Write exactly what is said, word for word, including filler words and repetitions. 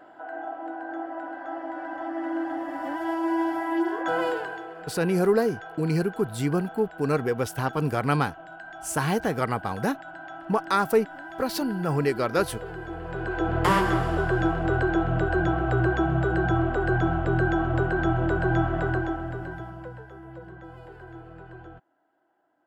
सनीहरूलाई उनीहरूको जीवनको पुनर्व्यवस्थापन गर्नमा सहायता गर्न पाउँदा म आफै प्रसन्न हुने गर्दछु।